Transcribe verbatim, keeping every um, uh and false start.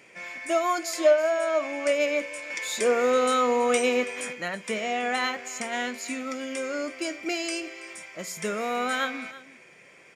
Don't show it, show it. Now there are times you look at me as though I'm